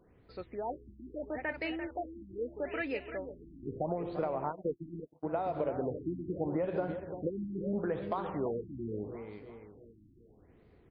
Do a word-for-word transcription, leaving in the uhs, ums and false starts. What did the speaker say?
social para técnica de este proyecto. Estamos trabajando para que los estudios se conviertan en un simple espacio